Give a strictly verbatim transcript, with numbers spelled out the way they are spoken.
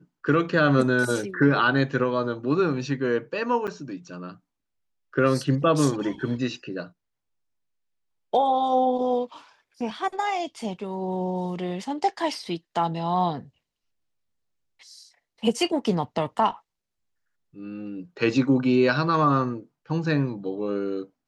그렇게 하면은 그치. 그 안에 들어가는 모든 음식을 빼먹을 수도 있잖아. 그럼 김밥은 우리 금지시키자. 어, 그 하나의 재료를 선택할 수 있다면 돼지고기는 어떨까? 음, 돼지고기 하나만 평생 먹을